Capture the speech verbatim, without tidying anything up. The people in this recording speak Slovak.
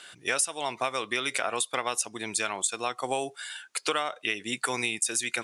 Ja sa volám Pavel Bielik a rozprávať sa budem s Janou Sedlákovou, ktorá jej výkony cez víkend